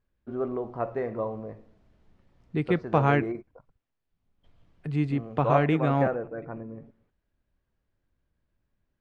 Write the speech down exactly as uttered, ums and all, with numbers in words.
Usual लोग खाते हैं गाँव में, देखिए सबसे ज्यादा पहाड़, यही। जी जी, हम्म, तो आपके पहाड़ी वहाँ गांव। क्या रहता है खाने में?